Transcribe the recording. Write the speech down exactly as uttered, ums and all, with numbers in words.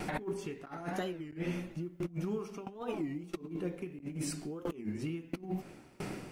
করছে তারা চাইবে যে পুজোর সময় এই ছবিটাকে রিলিজ করতে, যেহেতু